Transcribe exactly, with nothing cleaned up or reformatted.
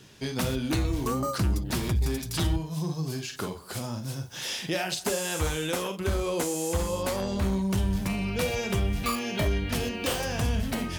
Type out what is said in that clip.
Куди ти тулиш, кохана, я ж тебе люблю.